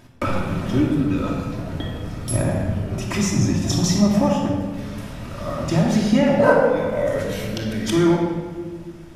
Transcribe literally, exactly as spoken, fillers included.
Ja, die küssen sich, das muss ich mal vorstellen. Die haben sich hier. Entschuldigung.